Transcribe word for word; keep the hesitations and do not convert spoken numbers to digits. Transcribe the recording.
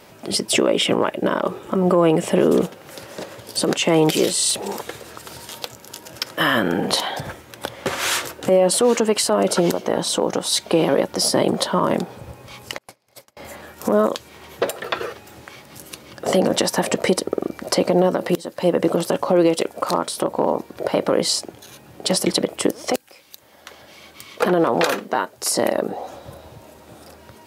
situation right now. I'm going through some changes and they are sort of exciting, but they are sort of scary at the same time. Well, I think I'll just have to pit, take another piece of paper because the corrugated cardstock or paper is just a little bit too thick, and I don't want that um,